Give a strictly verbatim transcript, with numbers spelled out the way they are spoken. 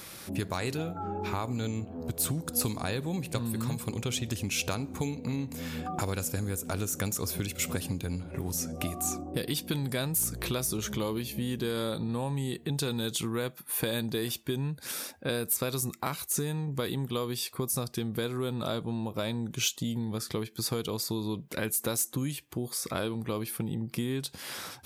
Wir beide haben einen Bezug zum Album. Ich glaube, mhm. wir kommen von unterschiedlichen Standpunkten, aber das werden wir jetzt alles ganz ausführlich besprechen, denn los geht's. Ja, ich bin ganz klassisch, glaube ich, wie der Normie-Internet-Rap-Fan, der ich bin, äh, zwanzig achtzehn bei ihm, glaube ich, kurz nach dem Veteran-Album reingestiegen, was, glaube ich, bis heute auch so, so als das Durchbruchsalbum, glaube ich, von ihm gilt.